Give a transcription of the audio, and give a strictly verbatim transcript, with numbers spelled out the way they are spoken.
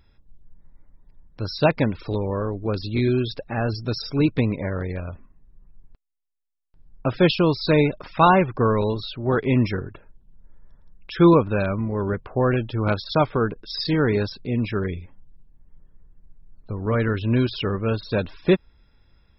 The second floor was used as the sleeping area. Officials say five girls were injured. Two of them were reported to have suffered serious injury. The Reuters news service said fifty